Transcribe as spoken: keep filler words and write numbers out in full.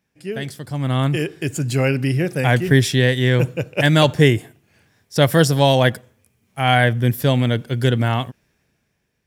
You. Thanks for coming on. It, it's a joy to be here. Thank I you. I appreciate you. M L P. So first of all, like I've been filming a, a good amount.